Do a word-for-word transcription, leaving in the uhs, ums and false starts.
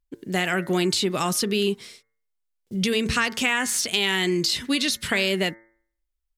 that are going to also be doing podcasts. And we just pray that